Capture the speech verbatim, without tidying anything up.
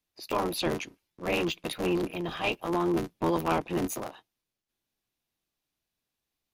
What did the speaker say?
Storm surge ranged between in height along the Bolivar Peninsula.